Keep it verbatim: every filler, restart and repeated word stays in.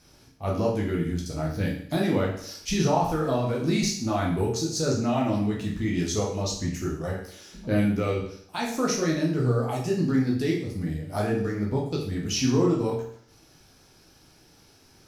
I'd love to go to Houston, I think. Anyway, she's author of at least nine books. It says nine on Wikipedia, so it must be true, right? And uh, I first ran into her. I didn't bring the date with me. I didn't bring the book with me, but she wrote a book